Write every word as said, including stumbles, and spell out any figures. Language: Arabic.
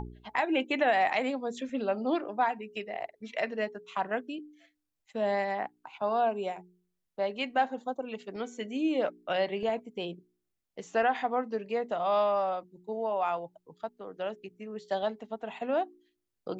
قبل كده عينيك ما تشوفي الا النور، وبعد كده مش قادرة تتحركي. فحوار يعني. فجيت بقى في الفترة اللي في النص دي، آه، رجعت تاني. الصراحة برضو رجعت اه بقوة، وع- وخدت اوردرات كتير، واشتغلت فترة حلوة.